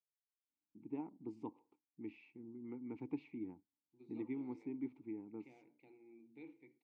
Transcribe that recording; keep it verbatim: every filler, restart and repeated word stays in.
بتاع بالضبط، مش م ما فتاش فيها، لإن في بالضبط، ممثلين يعني بيفتوا فيها، بس. ك كان perfect